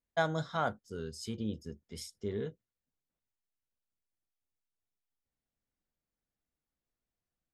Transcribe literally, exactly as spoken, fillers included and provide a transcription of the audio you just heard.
ダムハーツシリーズって知ってる？